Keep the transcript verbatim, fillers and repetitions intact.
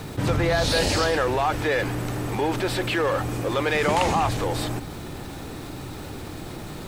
of the Advent train are locked in. Move to secure. Eliminate all hostiles.